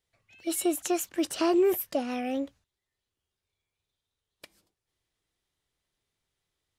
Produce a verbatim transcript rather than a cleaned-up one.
This is just pretend scaring.